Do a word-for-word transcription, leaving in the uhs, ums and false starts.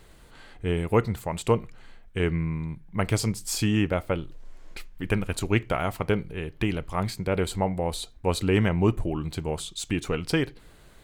øh, ryggen for en stund. Øhm, man kan sådan sige i hvert fald, i den retorik, der er fra den øh, del af branchen, der er det jo som om vores, vores legeme er modpolen til vores spiritualitet.